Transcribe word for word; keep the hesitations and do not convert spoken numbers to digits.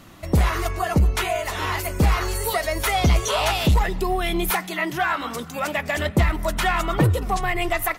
Sebenzela, yeah. Kwantu weni sakila drama, muntu wanga gano time for drama. I'm looking for my nigga